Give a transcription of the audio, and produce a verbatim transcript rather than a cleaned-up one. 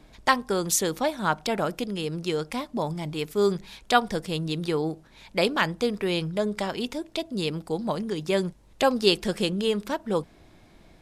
tăng cường sự phối hợp trao đổi kinh nghiệm giữa các bộ ngành địa phương trong thực hiện nhiệm vụ, đẩy mạnh tuyên truyền nâng cao ý thức trách nhiệm của mỗi người dân trong việc thực hiện nghiêm pháp luật.